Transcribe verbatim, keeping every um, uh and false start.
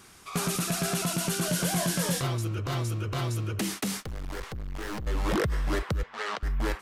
Bounce to the bounce to the bounce to the beat.